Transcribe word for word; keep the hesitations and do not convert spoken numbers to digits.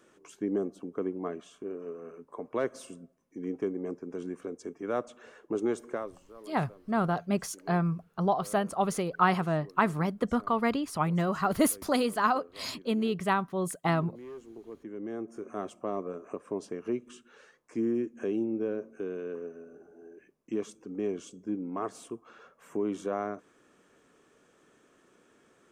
procedimentos um bocadinho mais uh, complexos e de entendimento entre as diferentes entidades, mas neste caso... Yeah, no, that makes um, a lot of sense. Obviously, I have a, I've read the book already, so I know how this plays out in the examples. Um, Mesmo relativamente à espada Afonso Henriques, que ainda uh, este mês de março foi já